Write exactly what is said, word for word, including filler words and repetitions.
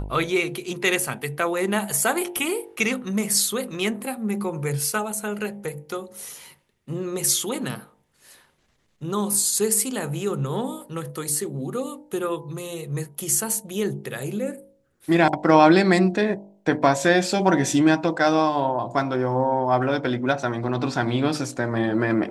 Oye, qué interesante, está buena. ¿Sabes qué? Creo, me sue- mientras me conversabas al respecto, me suena. No sé si la vi o no, no estoy seguro, pero me, me- quizás vi el tráiler. Mira, probablemente te pase eso porque sí me ha tocado cuando yo hablo de películas también con otros amigos, este, me, me, me